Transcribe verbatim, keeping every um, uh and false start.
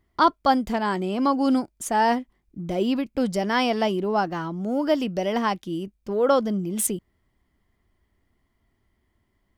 ಅಪ್ಪನ್ ಥರಾನೇ ಮಗುನೂ, ಸರ್. ದಯ್ವಿಟ್ಟು ಜನ ಎಲ್ಲ ಇರುವಾಗ ಮೂಗಲ್ಲಿ ಬೆರಳ್ಹಾಕಿ ತೋಡೋದನ್ ನಿಲ್ಸಿ.